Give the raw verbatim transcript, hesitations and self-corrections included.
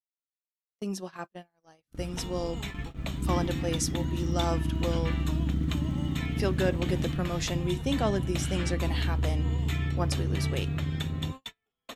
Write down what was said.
things will happen in our life. Things will fall into place. We'll be loved. We'll feel good. We'll get the promotion. We think all of these things are going to happen once we lose weight.